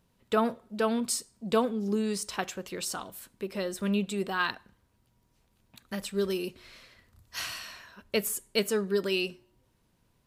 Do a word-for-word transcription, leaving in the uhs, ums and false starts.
Don't, don't, don't lose touch with yourself, because when you do that, that's really, it's, it's a really